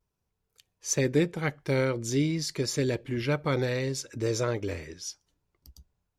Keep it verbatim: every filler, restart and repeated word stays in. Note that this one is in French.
Ses détracteurs disent que c'est la plus japonaise des anglaises.